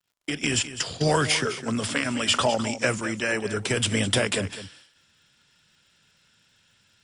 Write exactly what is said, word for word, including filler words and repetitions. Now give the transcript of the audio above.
It is torture when the families call me every day with their kids being taken.